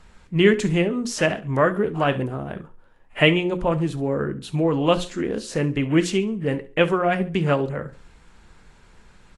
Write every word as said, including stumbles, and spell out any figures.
Near to him sat Margaret Liebenheim, hanging upon his words, more lustrous and bewitching than ever I had beheld her.